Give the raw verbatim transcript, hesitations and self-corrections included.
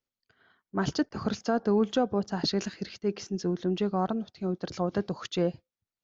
Малчид тохиролцоод өвөлжөө бууцаа ашиглах хэрэгтэй гэсэн зөвлөмжийг орон нутгийн удирдлагуудад өгчээ.